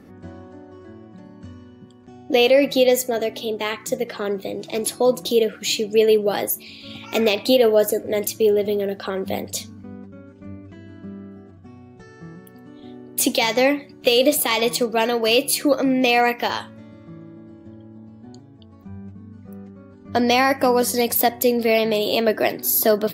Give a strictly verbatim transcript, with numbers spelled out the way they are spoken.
Later, Gita's mother came back to the convent and told Gita who she really was, and that Gita wasn't meant to be living in a convent. Together, they decided to run away to America. America wasn't accepting very many immigrants, so before